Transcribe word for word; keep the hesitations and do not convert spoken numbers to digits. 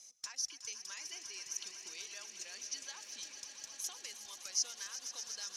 Acho que ter mais herdeiros que um coelho é um grande desafio. Só mesmo um apaixonado como o da